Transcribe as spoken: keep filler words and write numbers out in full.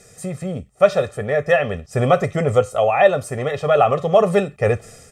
سي في فشلت في ان هي تعمل سينماتيك يونيفرس او عالم سينمائي شبه اللي عملته مارفل كارثه.